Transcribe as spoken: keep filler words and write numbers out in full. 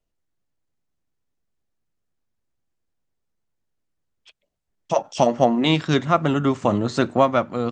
ของของผมนี่คือถ้าเป็นฤดูฝนรู้สึกว่าแบบเออ